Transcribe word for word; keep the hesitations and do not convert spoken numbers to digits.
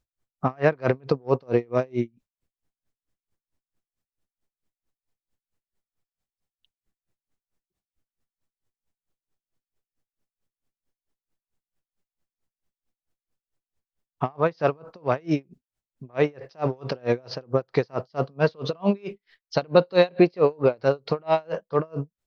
हाँ यार, गर्मी तो बहुत हो रही है भाई। हाँ भाई, शरबत तो भाई भाई अच्छा बहुत रहेगा। शरबत के साथ साथ मैं सोच रहा हूँ कि शरबत तो यार पीछे हो गया था, तो थोड़ा थोड़ा